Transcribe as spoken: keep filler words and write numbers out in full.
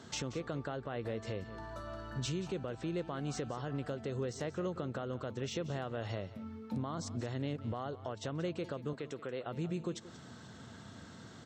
पक्षियों के कंकाल पाए गए थे। झील के बर्फीले पानी से बाहर निकलते हुए सैकड़ों कंकालों का दृश्य भयावह है। मांस, गहने, बाल और चमड़े के कपड़ों के टुकड़े अभी भी कुछ